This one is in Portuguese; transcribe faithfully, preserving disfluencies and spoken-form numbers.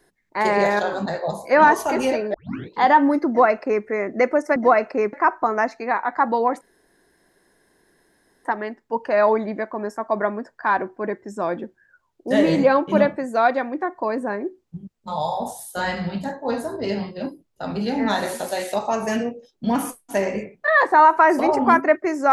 Que ele É, achava um negócio. eu Mal acho que sabia. sim. Era muito boa a equipe. Depois foi boa a equipe. Capando, acho que acabou o orçamento porque a Olivia começou a cobrar muito caro por episódio. Um É, milhão e por não. episódio é muita coisa, hein? Nossa, é muita coisa mesmo, viu? Tá milionária É. essa daí, só fazendo uma série. Ah, se ela faz vinte Só e uma. quatro episódios.